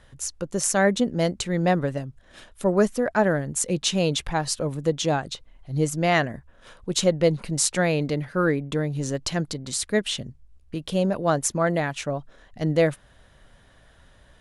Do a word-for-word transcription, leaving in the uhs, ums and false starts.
but the sergeant meant to remember them, for with their utterance a change passed over the judge, and his manner, which had been constrained and hurried during his attempted description, became at once more natural, and therefore